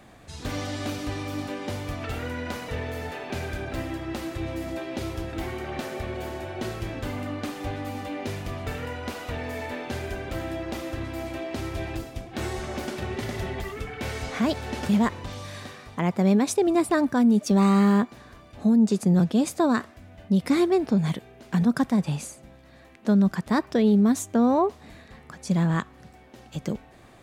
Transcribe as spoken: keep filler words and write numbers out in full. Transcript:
はい、では改めまして皆さんこんにちは。本日のゲストはにかいめとなるあの方です。どの方と言いますと、こちらはえっと